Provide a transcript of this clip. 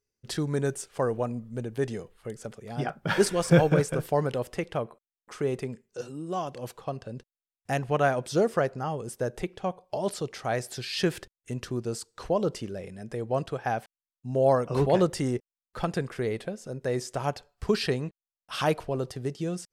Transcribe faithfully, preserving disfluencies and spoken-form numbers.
two minutes for a one minute video, for example. Yeah. yeah. This was always the format of TikTok, creating a lot of content. And what I observe right now is that TikTok also tries to shift into this quality lane, and they want to have more okay. quality content creators, and they start pushing high quality videos